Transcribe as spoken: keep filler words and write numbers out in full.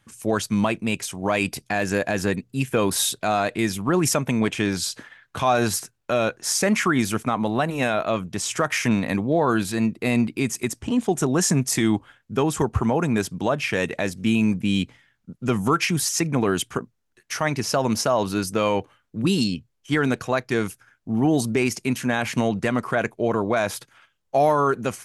force might makes right as a as an ethos uh, is really something which has caused uh, centuries, or if not millennia, of destruction and wars, and and it's it's painful to listen to those who are promoting this bloodshed as being the the virtue signalers, pr- trying to sell themselves as though we here in the collective rules-based international democratic order West are the